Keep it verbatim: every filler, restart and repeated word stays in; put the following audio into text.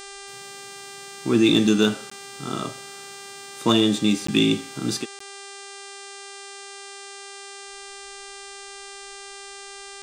where the end of the uh, flange needs to be. I'm just